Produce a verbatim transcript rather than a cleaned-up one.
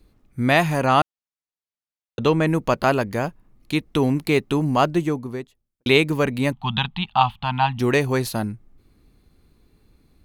ਮੈਂ ਹੈਰਾਨ ਜਦੋਂ ਮੈਨੂੰ ਪਤਾ ਲੱਗਾ ਕਿ ਧੂਮਕੇਤੂ ਮੱਧ ਯੁੱਗ ਵਿੱਚ ਪਲੇਗ ਵਰਗੀਆਂ ਕੁਦਰਤੀ ਆਫ਼ਤਾਂ ਨਾਲ ਜੁੜੇ ਹੋਏ ਸਨ।